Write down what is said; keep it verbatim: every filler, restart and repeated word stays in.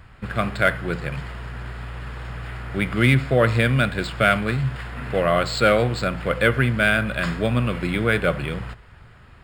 in contact with him. We grieve for him and his family, for ourselves, and for every man and woman of the U A W